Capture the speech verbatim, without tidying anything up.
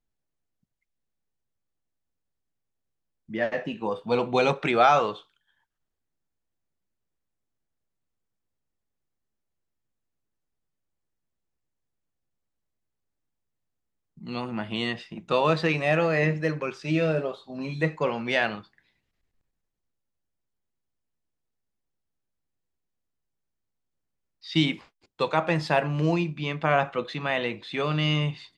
Viáticos, vuelos, vuelos privados. No, imagínense. Y todo ese dinero es del bolsillo de los humildes colombianos. Sí, toca pensar muy bien para las próximas elecciones,